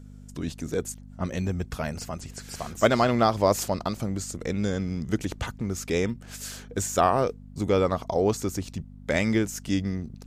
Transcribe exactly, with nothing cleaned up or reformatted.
durchgesetzt. Am Ende mit dreiundzwanzig zu zwanzig. Meiner Meinung nach war es von Anfang bis zum Ende ein wirklich packendes Game. Es sah sogar danach aus, dass sich die Bengals gegen